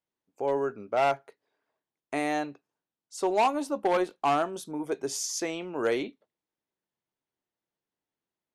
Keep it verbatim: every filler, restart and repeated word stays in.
forward and back. And so long as the boy's arms move at the same rate,